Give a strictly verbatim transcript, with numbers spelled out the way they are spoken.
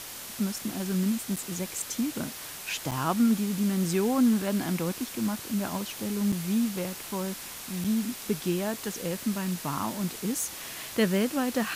müssten also mindestens sechs Tiere sterben. Diese Dimensionen werden einem deutlich gemacht in der Ausstellung, wie wertvoll, wie begehrt das Elfenbein war und ist. Der weltweite